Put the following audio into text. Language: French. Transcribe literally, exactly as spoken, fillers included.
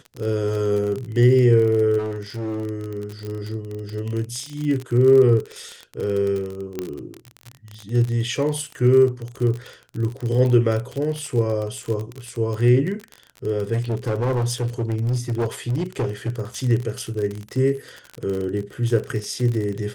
Euh, mais euh, je, je, je, je me dis que euh, il y a des chances que pour que le courant de Macron soit, soit, soit réélu, euh, avec notamment l'ancien Premier ministre Édouard Philippe, car il fait partie des personnalités euh, les plus appréciées des, des